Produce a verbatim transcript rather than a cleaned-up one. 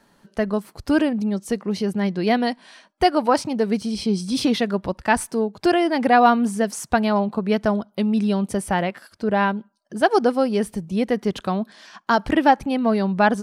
tego, w którym dniu cyklu się znajdujemy, tego właśnie dowiecie się z dzisiejszego podcastu, który nagrałam ze wspaniałą kobietą Emilią Cesarek, która zawodowo jest dietetyczką, a prywatnie moją bardzo